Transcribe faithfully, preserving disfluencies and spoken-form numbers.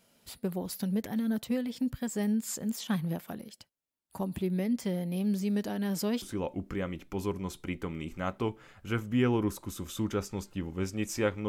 Bewusst und mit einer natürlichen Präsenz ins Scheinwerferlicht. Komplimente nehmen Sie mit einer solchen sila upriamiť pozornosť prítomných na to, že v Bielorusku sú v súčasnosti vo väzniciach